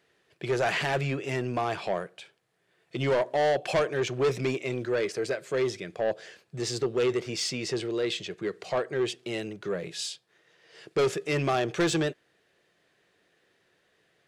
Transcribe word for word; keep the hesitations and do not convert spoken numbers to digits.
because I have you in my heart. And you are all partners with me in grace. There's that phrase again. Paul, this is the way that he sees his relationship. We are partners in grace. Both in my imprisonment